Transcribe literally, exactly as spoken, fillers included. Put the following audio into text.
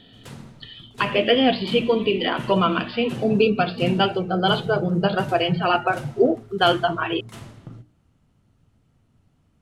Aquest exercici contindrà, com a màxim, un vint per cent del total de les preguntes referents a la part u del temari.